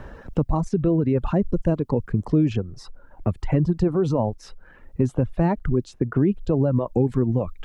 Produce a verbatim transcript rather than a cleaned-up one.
The possibility of hypothetical conclusions, of tentative results, is the fact which the Greek dilemma overlooked.